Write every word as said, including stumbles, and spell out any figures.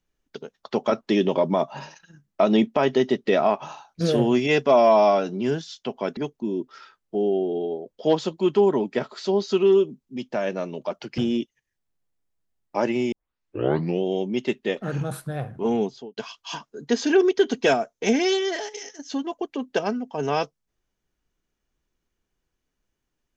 とかっていうのが、まあ、あの、いっぱい出てて、あ、ええ、そういえば、ニュースとかでよく、こう、高速道路を逆走するみたいなのが時あり、あの、見てて、ありますね。うん、そうで、は、で、それを見たときは、ええそんなことってあんのかなっ